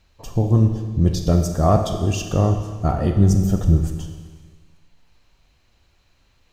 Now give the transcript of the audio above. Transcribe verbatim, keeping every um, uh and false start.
Autoren mit Dansgaard-Oeschger Ereignissen verknüpft.